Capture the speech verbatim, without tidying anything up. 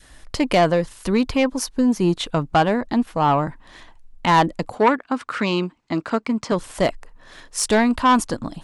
together three tablespoons each of butter and flour. Add a quart of cream and cook until thick, stirring constantly.